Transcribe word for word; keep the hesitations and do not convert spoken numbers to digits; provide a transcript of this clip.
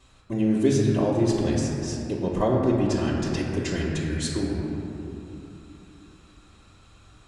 When you have visited all these places, it will probably be time to take the train to your school.